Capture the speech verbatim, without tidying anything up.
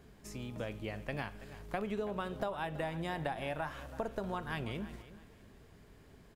di bagian tengah. Kami juga memantau adanya daerah pertemuan angin